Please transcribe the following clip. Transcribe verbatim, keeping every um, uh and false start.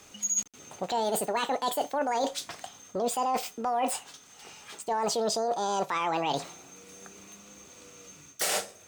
Okay, this is the Wacom Exit four blade. New set of boards. Still on the shooting machine, and fire when ready.